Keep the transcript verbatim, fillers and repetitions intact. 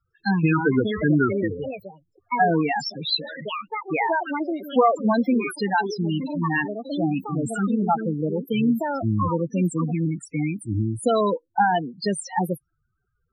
feels like a tender feel. Oh, yes, for sure. Yeah. Well, one thing that stood out to me in that joint was something about the little things, the little things in human experience. Mm-hmm. So, um, just as a